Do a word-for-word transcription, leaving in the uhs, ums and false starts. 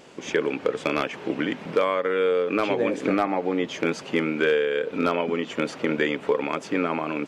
și el un personaj public, dar n-am avut, n-am avut niciun schimb de n-am avut niciun schimb de informații, n-am anunțat